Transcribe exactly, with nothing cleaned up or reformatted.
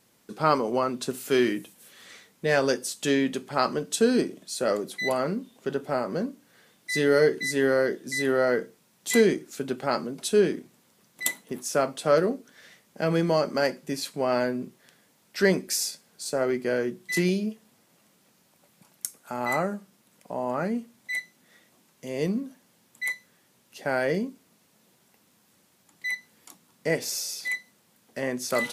Department one to food. Now let's do Department two. So it's one for Department, zero, zero, zero, two for Department two. Hit subtotal, and we might make this one drinks. So we go D R I N K S and subtotal.